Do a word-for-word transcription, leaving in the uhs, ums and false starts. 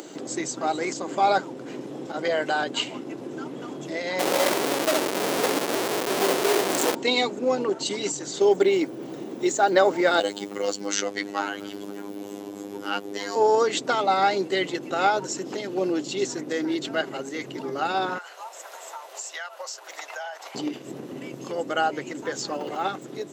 Vocês falam aí, só fala a verdade. É... Você tem alguma notícia sobre esse anel viário aqui próximo ao Shopping Park? Até hoje está lá interditado. Se tem alguma notícia, o DENIT vai fazer aquilo lá. Se há possibilidade de cobrar daquele pessoal lá, porque